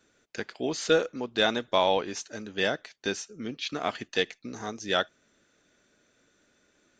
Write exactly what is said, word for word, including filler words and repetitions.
Der große moderne Bau ist ein Werk des Münchner Architekten Hans Jakob